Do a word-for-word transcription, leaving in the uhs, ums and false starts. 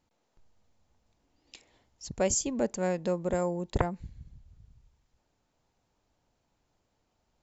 спасибо твое доброе утро